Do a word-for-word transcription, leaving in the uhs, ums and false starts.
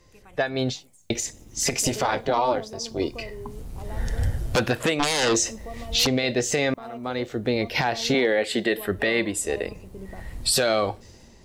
that means she makes sixty-five dollars this week. But the thing is, she made the same amount of money for being a cashier as she did for babysitting. So